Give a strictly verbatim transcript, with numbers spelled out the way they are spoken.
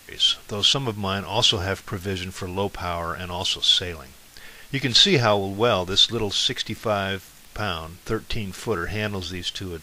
though some of mine also have provision for low power and also sailing. You can see how well this little sixty-five pound thirteen footer handles these two